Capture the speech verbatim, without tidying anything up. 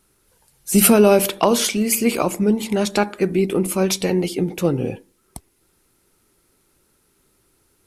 Sie verläuft ausschließlich auf Münchner Stadtgebiet und vollständig im Tunnel.